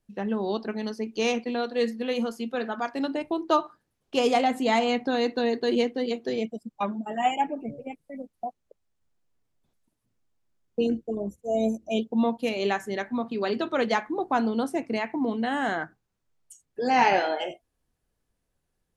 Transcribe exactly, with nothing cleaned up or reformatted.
lo otro, que no sé qué, esto y lo otro, y eso le dijo, sí, pero esa parte no te contó que ella le hacía esto, esto, esto, y esto, y esto, y esto. Si tan mala era porque ella quería. Entonces, él como que, la señora como que igualito, pero ya como cuando uno se crea como una, Claro,